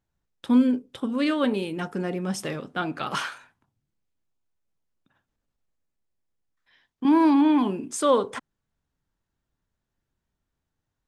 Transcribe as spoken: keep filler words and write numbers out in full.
とん、飛ぶようになくなりましたよ、なんか。うんうん、そう、